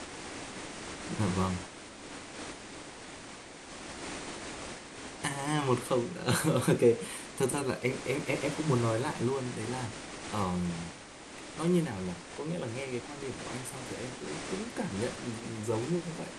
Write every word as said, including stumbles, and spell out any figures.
Dạ vâng. À, một không ok. Thật ra là em em em em cũng muốn nói lại luôn, đấy là, ờm, nó như nào nhỉ? Có nghĩa là nghe cái quan điểm của anh xong thì em cũng cũng cảm nhận giống như vậy.